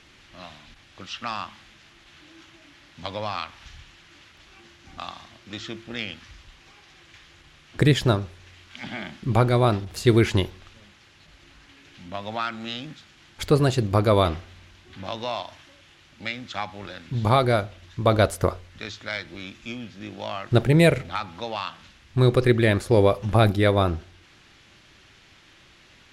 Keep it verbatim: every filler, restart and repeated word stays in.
Krishna, Bhagavan, the Supreme. Кришна, Бхагаван, Всевышний. Что значит Бхагаван? Бхага – богатство. Например, мы употребляем слово Бхагьяван.